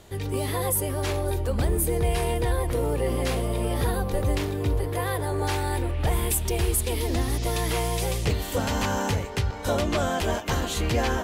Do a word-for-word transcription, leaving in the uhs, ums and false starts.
यहाँ से हो तो मंजिलें ना दूर है, यहाँ पे दिन बिताना मानो बेस्ट डेज कहलाता है। हमारा आशिया